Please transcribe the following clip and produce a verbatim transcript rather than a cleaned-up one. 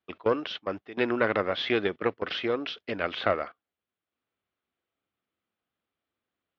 Els balcons mantenen una gradació de proporcions en alçada.